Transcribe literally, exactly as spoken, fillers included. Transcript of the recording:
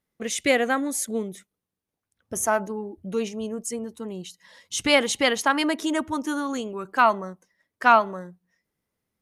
Espera, dá-me um segundo. Passado dois minutos ainda estou nisto. Espera, espera, está mesmo aqui na ponta da língua. Calma, calma.